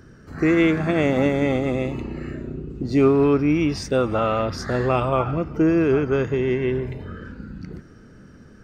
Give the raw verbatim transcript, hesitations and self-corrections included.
हैं, जोरी सदा सलामत रहे।